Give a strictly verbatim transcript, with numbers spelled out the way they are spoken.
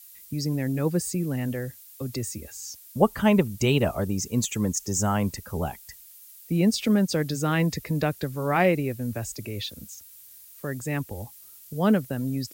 using their Nova C lander, Odysseus. What kind of data are these instruments designed to collect? The instruments are designed to conduct a variety of investigations. For example, one of them used